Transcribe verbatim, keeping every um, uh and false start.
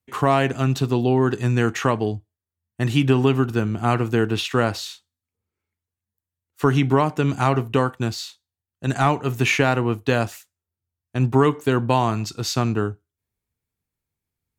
cried unto the Lord in their trouble, and he delivered them out of their distress. For he brought them out of darkness, and out of the shadow of death, and broke their bonds asunder.